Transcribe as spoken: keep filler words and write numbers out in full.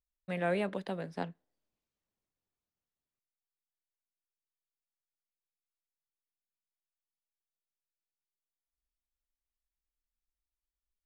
Me lo había puesto a pensar.